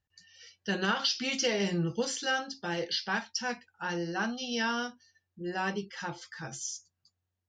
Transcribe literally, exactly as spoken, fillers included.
Danach spielte er in Russland bei Spartak Alanya Wladikawkas.